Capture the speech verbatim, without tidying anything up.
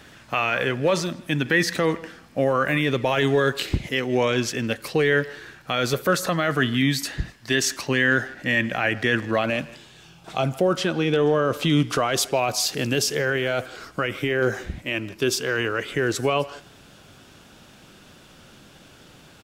Uh, it wasn't in the base coat or any of the bodywork, it was in the clear. Uh, it was the first time I ever used this clear, and I did run it. Unfortunately, there were a few dry spots in this area right here and this area right here as well.